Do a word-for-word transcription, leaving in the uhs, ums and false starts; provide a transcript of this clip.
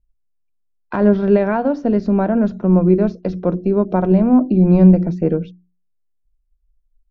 A los relegados se les sumaron los promovidos Sportivo Palermo y Unión de Caseros.